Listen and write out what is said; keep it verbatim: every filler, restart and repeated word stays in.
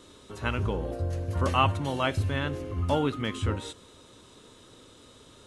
ten of gold. For optimal lifespan, always make sure to